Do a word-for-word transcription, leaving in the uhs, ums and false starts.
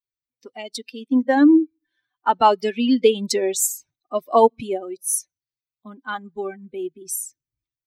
to educating them about the real dangers of opioids on unborn babies.